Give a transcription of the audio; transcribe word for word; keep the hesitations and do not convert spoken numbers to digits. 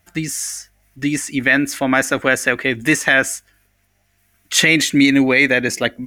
these these events for myself where I say, okay, this has changed me in a way that is like